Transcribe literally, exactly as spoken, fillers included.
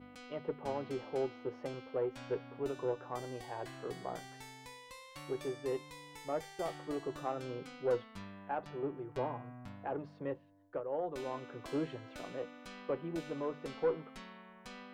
anthropology holds the same place that political economy had for Marx, which is that Marx thought political economy was absolutely wrong. Adam Smith got all the wrong conclusions from it, but he was the most important